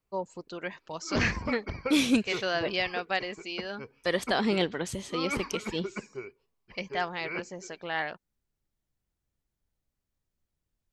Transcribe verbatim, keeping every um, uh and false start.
o futuro esposo, que todavía no ha aparecido. Pero estamos en el proceso, yo sé que sí. Estamos en el proceso, claro.